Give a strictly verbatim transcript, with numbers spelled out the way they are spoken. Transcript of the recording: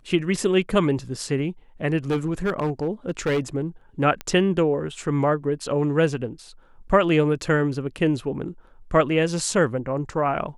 She had recently come into the city, and had lived with her uncle, a tradesman, not ten doors from Margaret's own residence, partly on the terms of a kinswoman, partly as a servant on trial.